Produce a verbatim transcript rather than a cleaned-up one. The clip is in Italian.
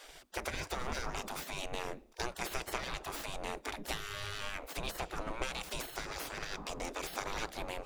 che tra l'altro non ha lieto fine, anche senza lieto fine, perché finisce con un Mary fissa la sua lapide, versare lacrime in